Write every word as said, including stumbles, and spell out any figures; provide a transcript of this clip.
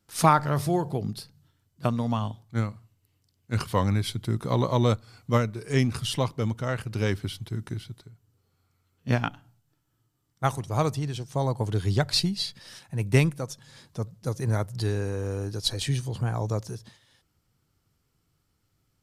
vaker voorkomt dan normaal. Ja. En gevangenis natuurlijk. Alle, alle, waar de één geslacht bij elkaar gedreven is natuurlijk. Is het, uh... Ja. Nou goed, we hadden het hier dus ook vooral ook over de reacties. En ik denk dat, dat, dat inderdaad, de, dat zei Suze volgens mij al, dat het